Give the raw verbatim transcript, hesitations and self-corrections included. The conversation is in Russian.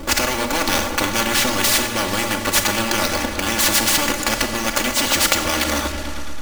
второго года, когда решалась судьба войны под Сталинградом, для СССР это было критически важно.